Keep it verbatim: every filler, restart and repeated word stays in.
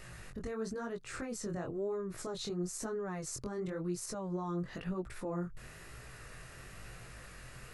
but there was not a trace of that warm, flushing sunrise splendor we so long had hoped for.